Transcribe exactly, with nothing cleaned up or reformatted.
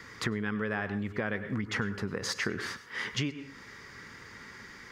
to remember that, and you've got to return to this truth. Jesus